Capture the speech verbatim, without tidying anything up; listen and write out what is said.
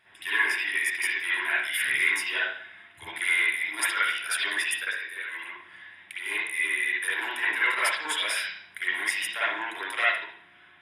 quiere decir es que se tiene una diferencia con que en nuestra legislación exista ese término, que eh, permite, entre otras cosas, que no exista un contrato